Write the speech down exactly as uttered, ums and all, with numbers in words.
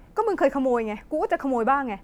ก็มึงเคยขโมยไงกูก็จะขโมยบ้างไง